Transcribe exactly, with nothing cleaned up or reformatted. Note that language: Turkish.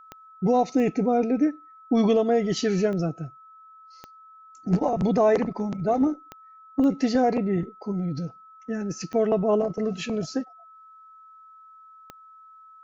Bu hafta itibariyle de uygulamaya geçireceğim zaten. Bu, bu da ayrı bir konuydu ama bu da ticari bir konuydu. Yani sporla bağlantılı düşünürsek